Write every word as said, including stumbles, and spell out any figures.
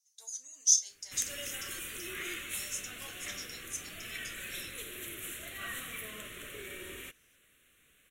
Doch nun schlägt der stellvertretende Bürgermeister von Sachsen's in die Region.